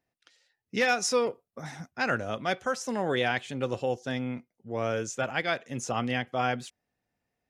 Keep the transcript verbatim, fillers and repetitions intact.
Yeah, so I don't know. My personal reaction to the whole thing was that I got Insomniac vibes.